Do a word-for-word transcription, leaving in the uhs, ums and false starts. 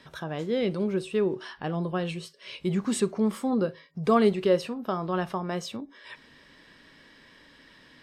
travailler, et donc je suis au, à l'endroit juste. Et du coup se confondent dans l'éducation, enfin dans la formation,